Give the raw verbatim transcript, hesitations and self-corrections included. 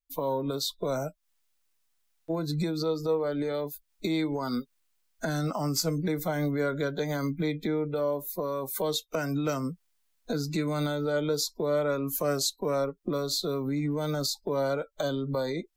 for Euler square, which gives us the value of A one. And on simplifying, we are getting amplitude of uh, first pendulum is given as L square alpha square plus uh, V one square L by